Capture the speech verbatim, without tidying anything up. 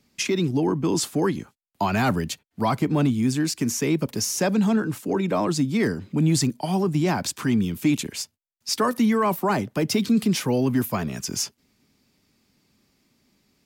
negotiating lower bills for you. On average, Rocket Money users can save up to seven hundred forty dollars a year when using all of the app's premium features. Start the year off right by taking control of your finances.